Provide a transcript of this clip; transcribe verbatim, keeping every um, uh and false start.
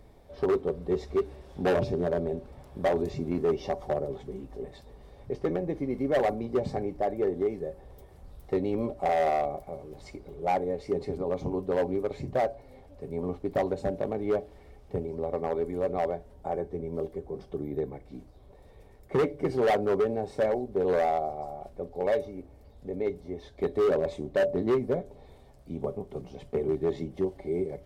sobretot des que molt assenyadament vau decidir deixar fora els vehicles. Estem en definitiva a la milla sanitària de Lleida. Tenim l'àrea de Ciències de la Salut de la Universitat, tenim l'Hospital de Santa Maria, tenim l'Arnau de Vilanova, ara tenim el que construirem aquí. Crec que és la novena seu de la, del Col·legi de Metges que té a la ciutat de Lleida i bueno, doncs espero i desitjo que